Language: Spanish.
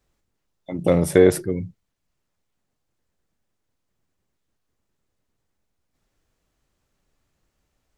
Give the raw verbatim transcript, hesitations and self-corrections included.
Entonces, como,